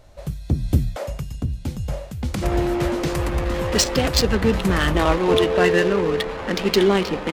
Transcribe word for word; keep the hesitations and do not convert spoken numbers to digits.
The steps of a good man are ordered by the Lord, and he delighteth